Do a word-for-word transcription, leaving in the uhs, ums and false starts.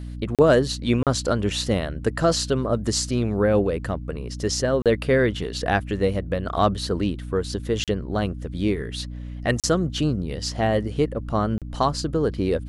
It was, you must understand, the custom of the steam railway companies to sell their carriages after they had been obsolete for a sufficient length of years, and some genius had hit upon the possibility of